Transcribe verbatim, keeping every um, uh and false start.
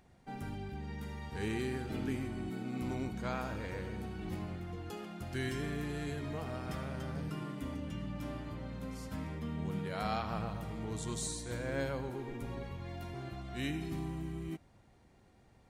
Ele nunca é demais olharmos o céu e